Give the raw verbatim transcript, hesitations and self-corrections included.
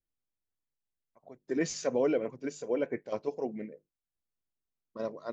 كنت لسه بقول لك انا كنت لسه بقول لك انت هتخرج من. ما انا